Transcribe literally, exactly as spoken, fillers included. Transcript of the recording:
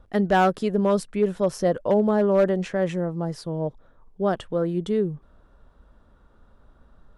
And Balki the most beautiful said, O my lord and treasure of my soul, what will you do?